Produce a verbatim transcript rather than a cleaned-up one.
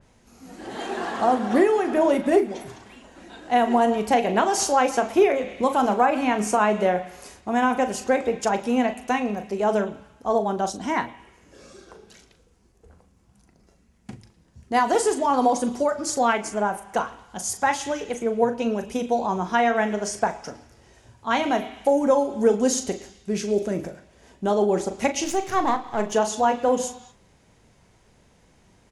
A really, really big one. And when you take another slice up here, look on the right-hand side there. I mean, I've got this great big gigantic thing that the other, other one doesn't have. Now, this is one of the most important slides that I've got, especially if you're working with people on the higher end of the spectrum. I am a photorealistic visual thinker. In other words, the pictures that come up are just like those